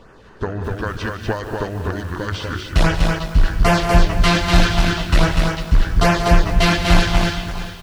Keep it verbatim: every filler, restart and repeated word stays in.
Então fica de quatro, vem cachê.